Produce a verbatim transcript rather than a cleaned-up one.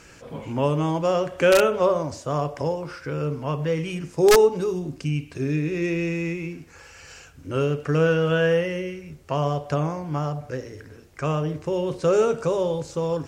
Mon embarquement s'approche, ma belle, il faut nous quitter. Ne pleurez pas tant, ma belle, car il faut se consoler.